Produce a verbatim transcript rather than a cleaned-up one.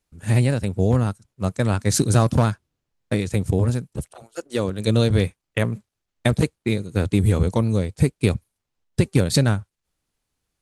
Hay nhất ở thành phố là là cái là cái sự giao thoa. Tại vì thành phố nó sẽ tập trung rất nhiều những cái nơi về. Em em thích tìm, tìm hiểu về con người, thích kiểu thích kiểu xem nào